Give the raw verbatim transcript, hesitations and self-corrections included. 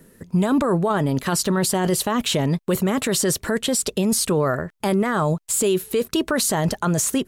Number one in customer satisfaction with mattresses purchased in-store. And now, save fifty percent on the Sleep